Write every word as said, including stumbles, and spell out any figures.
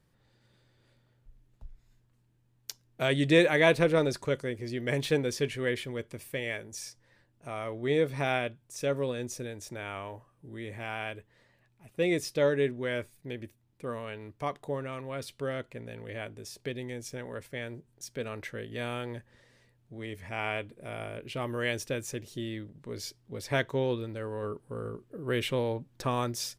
Uh, you did. I got to touch on this quickly because you mentioned the situation with the fans. Uh, we have had several incidents now. We had, I think it started with maybe throwing popcorn on Westbrook, and then we had the spitting incident where a fan spit on Trae Young. We've had uh, Jean-Marie Anstead said he was was heckled and there were, were racial taunts.